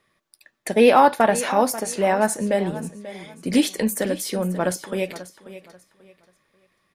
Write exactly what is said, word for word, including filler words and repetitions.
Drehort war das Haus des Lehrers in Berlin, die Lichtinstallation war das Projekt